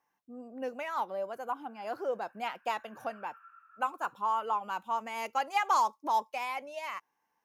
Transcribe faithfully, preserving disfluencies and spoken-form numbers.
อืม นึกไม่ออกเลยว่าจะต้องทำไง ก็คือแบบเนี่ย แกเป็นคนแบบ นอกจากพ่อ รองมาพ่อแม่ ก็เนี่ยบอก บอกแกเนี่ย